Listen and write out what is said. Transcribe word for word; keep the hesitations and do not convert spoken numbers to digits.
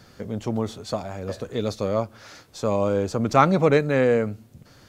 med en to-måls sejr eller, større, eller større. Så, så med tanke på den,